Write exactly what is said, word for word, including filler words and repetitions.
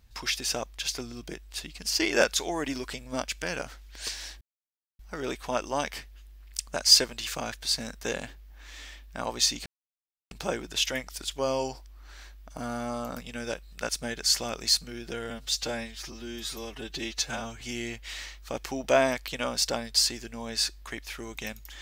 push this up just a little bit so you can see that's already looking much better. I really quite like that seventy-five percent there. Now obviously you can play with the strength as well. Uh, you know, that that's made it slightly smoother. I'm starting to lose a lot of detail here. If I pull back, you know, I'm starting to see the noise creep through again.